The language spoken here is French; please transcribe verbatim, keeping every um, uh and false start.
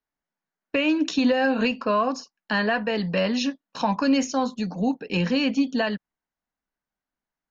Painkiller Records, un label belge, prend connaissance du groupe et réédite l'album.